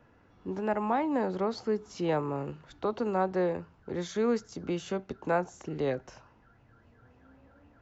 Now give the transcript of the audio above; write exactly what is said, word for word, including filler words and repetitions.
Да нормальная взрослая тема. Что-то надо решилось тебе еще пятнадцать лет.